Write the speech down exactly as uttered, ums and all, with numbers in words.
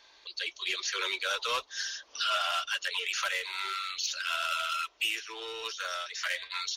on hi podíem fer una mica de tot, a tenir diferents pisos, diferents